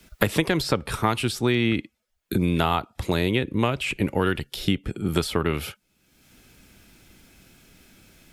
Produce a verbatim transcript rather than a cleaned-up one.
I think I'm subconsciously not playing it much in order to keep the sort of